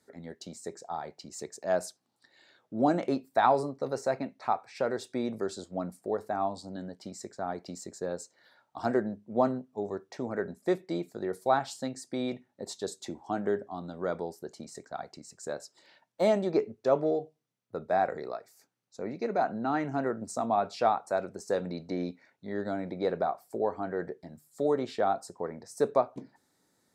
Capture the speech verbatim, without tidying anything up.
and your T six I, T six S. one eight thousandth of a second top shutter speed versus one four thousand in the T six I, T six S. one oh one over two hundred fifty for your flash sync speed. It's just two hundred on the Rebels, the T six I, T six S. And you get double the battery life. So you get about nine hundred and some odd shots out of the seventy D. You're going to get about four hundred forty shots according to S I P A.